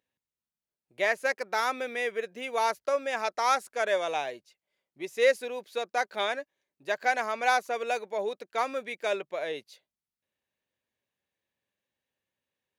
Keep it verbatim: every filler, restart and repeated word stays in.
गैसक दाममे वृद्धि वास्तवमे हताश करयवला अछि, विशेष रूपसँ तखन जखन हमरा सब लग बहुत कम विकल्प अछि।